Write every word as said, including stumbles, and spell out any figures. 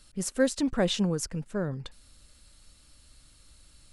His first impression was confirmed.